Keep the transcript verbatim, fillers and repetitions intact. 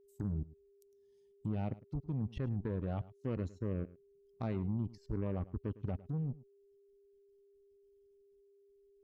fund. Iar tu când încerci berea, fără să ai mixul ăla cu totul la fund,